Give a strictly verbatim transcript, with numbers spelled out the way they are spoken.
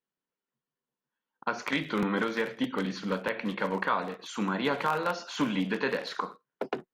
Ha scritto numerosi articoli sulla tecnica vocale, su Maria Callas, sul lied tedesco.